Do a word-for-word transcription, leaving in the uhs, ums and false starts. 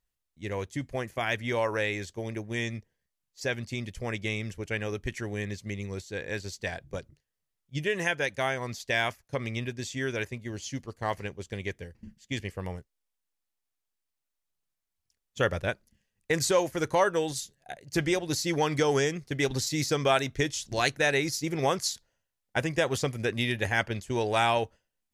you know, a two point five E R A is going to win seventeen to twenty games, which I know the pitcher win is meaningless as a stat, but you didn't have that guy on staff coming into this year that I think you were super confident was going to get there. Excuse me for a moment. Sorry about that. And so for the Cardinals, to be able to see one go in, to be able to see somebody pitch like that ace even once, I think that was something that needed to happen to allow